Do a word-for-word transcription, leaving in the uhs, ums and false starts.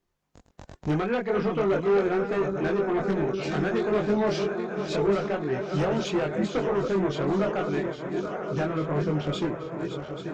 De manera que nosotros de aquí en adelante nadie conocemos, a nadie conocemos según la carne, y aun si a Cristo conocemos según la carne, ya no lo conocemos así.